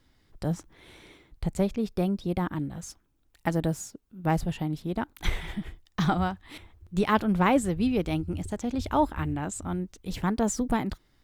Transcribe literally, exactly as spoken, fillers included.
Das tatsächlich denkt jeder anders. Also das weiß wahrscheinlich jeder, aber die Art und Weise, wie wir denken, ist tatsächlich auch anders. Und ich fand das super interessant.